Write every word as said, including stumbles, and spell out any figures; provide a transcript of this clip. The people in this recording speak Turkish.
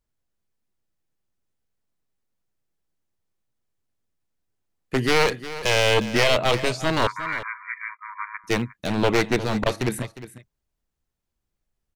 Peki eee diğer arkadaşlar ne olsun? Yani lobi ekleyip sonra başka birisine